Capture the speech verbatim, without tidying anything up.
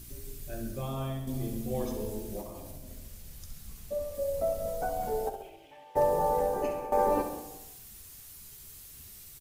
and thine immortal one.